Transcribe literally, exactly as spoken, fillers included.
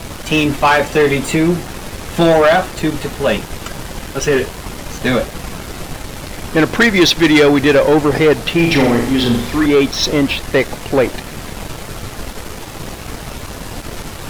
Team five thirty-two, four F, tube to plate. Let's hit it. Let's do it. In a previous video, we did an overhead T-joint using three eighths inch thick plate.